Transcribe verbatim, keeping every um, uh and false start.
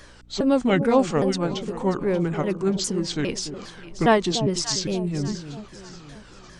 Some of my girlfriends went to the courtroom and had a glimpse of his face, but I just missed seeing him.